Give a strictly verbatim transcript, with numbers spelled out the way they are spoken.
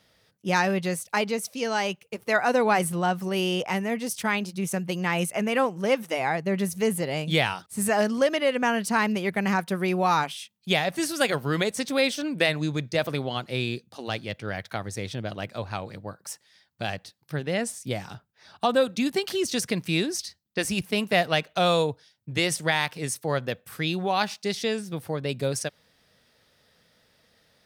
Yeah, I would just, I just feel like if they're otherwise lovely and they're just trying to do something nice and they don't live there, they're just visiting. Yeah. This is a limited amount of time that you're going to have to rewash. Yeah, if this was like a roommate situation, then we would definitely want a polite yet direct conversation about like, oh, how it works. But for this, yeah. Although, do you think he's just confused? Does he think that like, oh, this rack is for the pre-wash dishes before they go somewhere?